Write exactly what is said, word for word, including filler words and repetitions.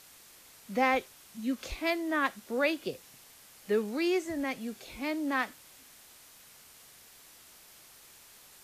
that you cannot break it. The reason that you cannot